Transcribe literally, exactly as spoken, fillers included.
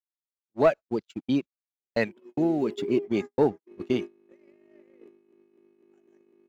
What would you eat, and who would you eat with? Oh, okay.